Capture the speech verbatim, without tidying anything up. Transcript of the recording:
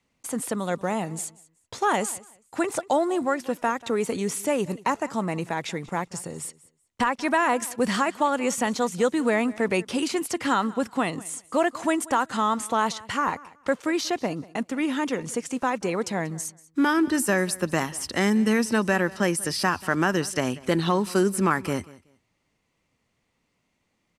and similar brands. Plus, Quince only works with factories that use safe and ethical manufacturing practices. Pack your bags with high-quality essentials you'll be wearing for vacations to come with Quince. Go to quince.com slash pack for free shipping and three hundred sixty-five day returns. Mom deserves the best, and there's no better place to shop for Mother's Day than Whole Foods Market.